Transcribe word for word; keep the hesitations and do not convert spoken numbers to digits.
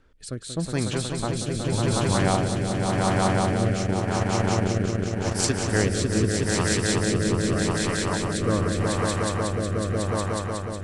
It's like something just passes my eyes. Sit very, sit very, sit very.